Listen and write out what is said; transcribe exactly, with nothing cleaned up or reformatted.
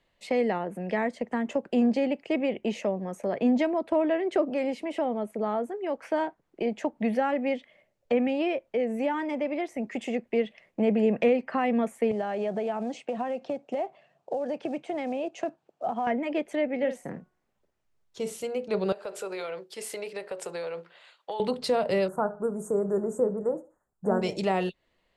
Şey lazım, gerçekten çok incelikli bir iş olması la ince motorların çok gelişmiş olması lazım. Yoksa e, çok güzel bir emeği e, ziyan edebilirsin. Küçücük bir ne bileyim el kaymasıyla ya da yanlış bir hareketle oradaki bütün emeği çöp haline getirebilirsin. Kesinlikle buna katılıyorum. Kesinlikle katılıyorum. Oldukça e, farklı bir şeye dönüşebilir. Yani ilerle.